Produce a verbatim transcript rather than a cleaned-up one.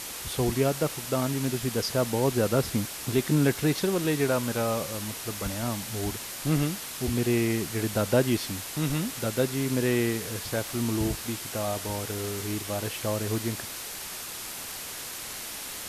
सहूलियात का फुकदान जिवें तुसीं दस्सिया बहुत ज़्यादा सी, लेकिन लिटरेचर वाले जिहड़ा मेरा मतलब बनया मूड वो मेरे जिहड़े दादा जी सी, दादा जी मेरे सैफुल मलूक की किताब और हीर वारिस शाह और इहो जिहियां